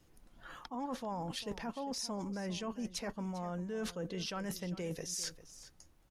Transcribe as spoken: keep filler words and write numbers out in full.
En revanche, les paroles sont majoritairement l'œuvre de Jonathan Davis.